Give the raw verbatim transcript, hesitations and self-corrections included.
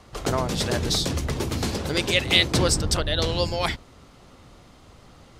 I don't understand this. Let me get in towards the tornado a little more.